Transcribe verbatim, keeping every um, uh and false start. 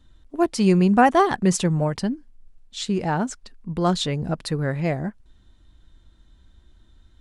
"What do you mean by that, Mister Morton?" she asked, blushing up to her hair.